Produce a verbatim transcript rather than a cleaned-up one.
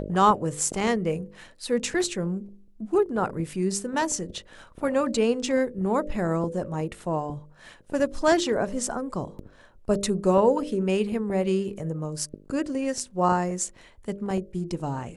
Notwithstanding, Sir Tristram would not refuse the message, for no danger nor peril that might fall, for the pleasure of his uncle. But to go he made him ready in the most goodliest wise that might be devised.